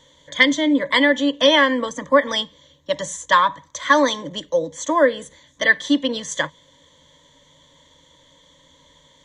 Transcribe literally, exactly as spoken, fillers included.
attention, your energy, and most importantly, you have to stop telling the old stories that are keeping you stuck.